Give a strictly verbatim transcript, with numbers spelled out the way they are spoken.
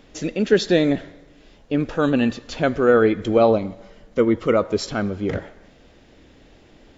It's an interesting, impermanent, temporary dwelling that we put up this time of year.